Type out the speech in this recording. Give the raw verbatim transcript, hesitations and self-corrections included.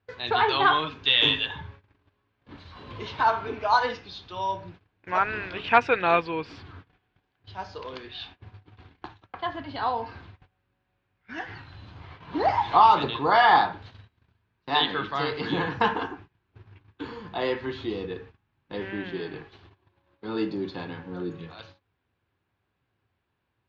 Er ist almost dead. Ich hab, bin gar nicht gestorben. Mann, ich hasse Nasus. Ich hasse euch. Ich hasse dich auch. Oh, the crab! Thank you for I appreciate it. I appreciate it. Really do, Tanner. Really do.